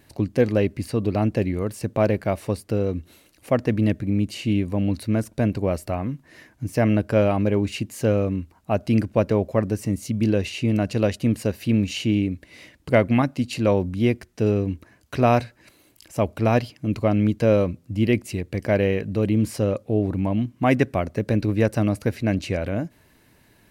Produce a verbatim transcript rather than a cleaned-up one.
ascultări la episodul anterior. Se pare că a fost foarte bine primit și vă mulțumesc pentru asta. Înseamnă că am reușit să ating poate o coardă sensibilă și în același timp să fim și pragmatici la obiect, clar sau clari într-o anumită direcție pe care dorim să o urmăm mai departe pentru viața noastră financiară.